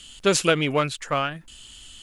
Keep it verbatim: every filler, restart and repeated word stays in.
Just let me once try.